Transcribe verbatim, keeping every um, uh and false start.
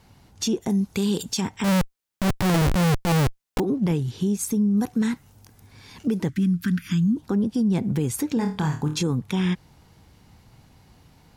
tri ân thế hệ cha anh cũng đầy hy sinh mất mát. Biên tập viên Vân Khánh có những ghi nhận về sức lan tỏa của trường ca